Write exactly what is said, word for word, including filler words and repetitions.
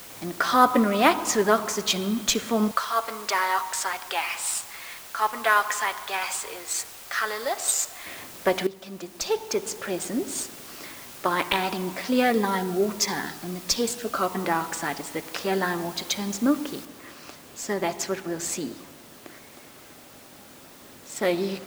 And carbon reacts with oxygen to form carbon dioxide gas. Carbon dioxide gas is colorless, but we can detect its presence by adding clear lime water. And the test for carbon dioxide is that clear lime water turns milky. So that's what we'll see. So you